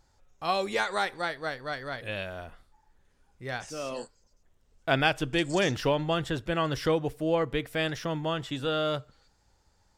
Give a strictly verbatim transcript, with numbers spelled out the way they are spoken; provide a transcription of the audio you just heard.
Oh yeah, right, right, right, right, right. Yeah. Yes. So, and that's a big win. Sean Bunch has been on the show before. Big fan of Sean Bunch. He's a